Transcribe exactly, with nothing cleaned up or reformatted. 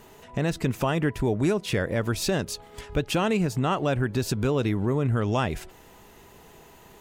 and has confined her to a wheelchair ever since. But Johnny has not let her disability ruin her life.